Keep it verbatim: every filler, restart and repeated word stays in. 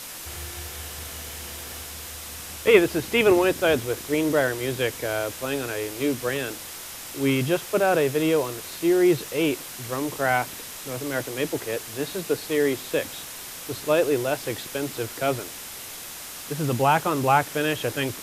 Hey, this is Stephen Whitesides with Greenbrier Music, uh, playing on a new brand. We just put out a video on the Series eight Drumcraft North American Maple Kit. This is the Series six, the slightly less expensive cousin. This is a black on black finish. I think